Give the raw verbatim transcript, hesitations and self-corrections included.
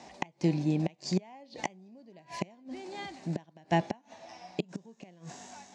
Atelier maquillage, animaux de la ferme, barbe à papa et gros câlin.